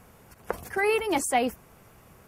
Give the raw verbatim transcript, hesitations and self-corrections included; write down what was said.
Creating a safe